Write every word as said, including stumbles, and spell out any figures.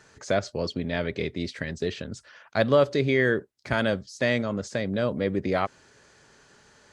successful as we navigate these transitions. I'd love to hear, kind of staying on the same note, maybe the